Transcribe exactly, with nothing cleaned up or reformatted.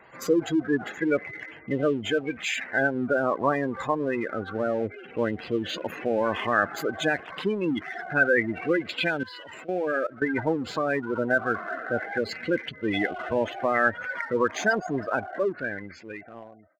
So too did Filip Mihaljevic and uh, Ryan Connolly as well, going close for Harps. Jack Keeney had a great chance for the home side with an effort that just clipped the crossbar. There were chances at both ends late on.